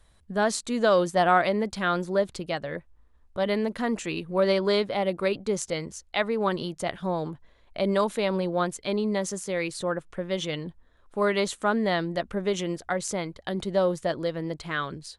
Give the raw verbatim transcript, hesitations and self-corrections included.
Thus do those that are in the towns live together. But in the country, where they live at a great distance, everyone eats at home, and no family wants any necessary sort of provision, for it is from them that provisions are sent unto those that live in the towns.